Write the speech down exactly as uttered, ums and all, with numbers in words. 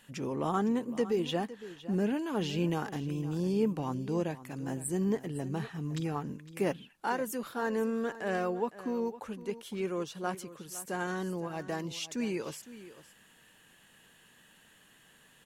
جولان دبیجه مرنا جینا امینی باندورا کمزن لمهمیان گر. آرزو خانم وکو کردکی روجهلاتی کردستان و دانشتوی